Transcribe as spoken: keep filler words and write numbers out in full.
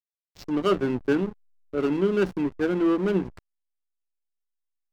Ssemɣaben-ten, rennun-asen kra n waman deg